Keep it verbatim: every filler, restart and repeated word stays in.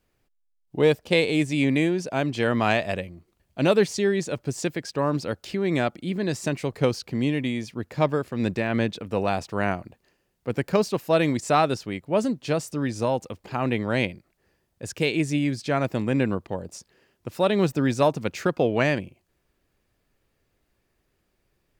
With K A Z U News, I'm Jeremiah Edding. Another series of Pacific storms are queuing up even as Central Coast communities recover from the damage of the last round. But the coastal flooding we saw this week wasn't just the result of pounding rain. As K A Z U's Jonathan Linden reports, the flooding was the result of a triple whammy.